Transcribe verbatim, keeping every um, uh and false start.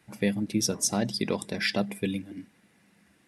Während dieser Zeit jedoch der Stadt Villingen.